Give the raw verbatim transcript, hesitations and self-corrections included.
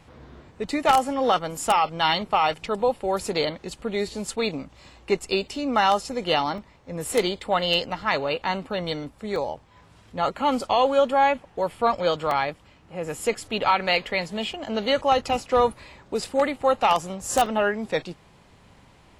The two thousand eleven Saab nine five Turbo four sedan is produced in Sweden, gets eighteen miles to the gallon in the city, twenty-eight in the highway, and premium fuel. Now it comes all-wheel drive or front-wheel drive. It has a six-speed automatic transmission, and the vehicle I test drove was forty-four thousand seven hundred fifty